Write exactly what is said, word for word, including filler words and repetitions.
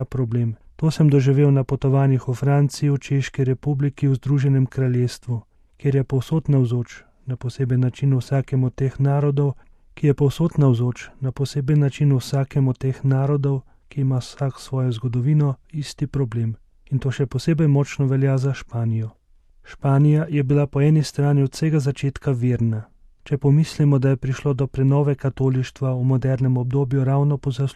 problem. To sem doživel na potovanjih v Franciji, v Češki republiki, v Združenem kraljestvu, kjer je povsod navzoč, na poseben način vsakemu od teh narodov, ki je povsod navzoč, na poseben način vsakemu od teh narodov, ki ima vsak svojo zgodovino, isti problem. In to še posebej močno velja za Španijo. Španija je bila po eni strani od vsega začetka verna. Če pomislimo, da je prišlo do prenove katolištva v modernem obdobju ravno po zaslugi